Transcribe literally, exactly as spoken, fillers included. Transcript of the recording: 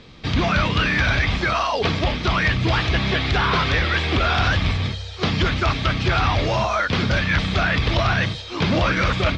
You're just a coward in your safe place. Well, you're